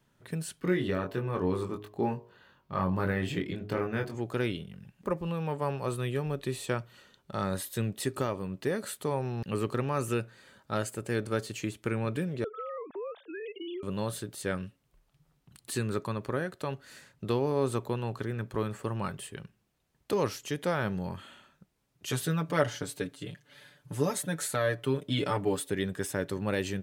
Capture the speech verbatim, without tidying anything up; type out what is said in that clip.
Він сприятиме розвитку мережі інтернет в Україні. Пропонуємо вам ознайомитися з цим цікавим текстом, зокрема з статтею двадцять шість прим. один, яка вноситься цим законопроектом до Закону України про інформацію. Тож, читаємо. Частина перша статті. Власник сайту і або сторінки сайту в мережі